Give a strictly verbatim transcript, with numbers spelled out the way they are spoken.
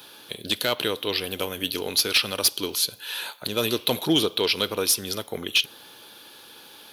Ди Каприо тоже я недавно видел, он совершенно расплылся. А недавно видел Том Круза тоже, но я, правда, с ним не знаком лично.